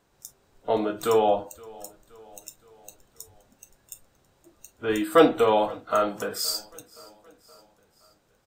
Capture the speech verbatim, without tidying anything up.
on the door, the front door and this.